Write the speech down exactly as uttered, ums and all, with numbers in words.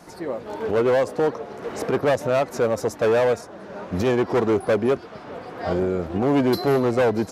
Владивосток. Прекрасная акция, она состоялась. День рекордовых побед. Мы увидели полный зал детей.